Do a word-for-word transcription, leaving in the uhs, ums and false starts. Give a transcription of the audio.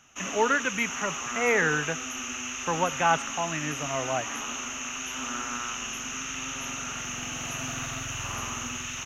in order to be prepared for what God's calling is on our life.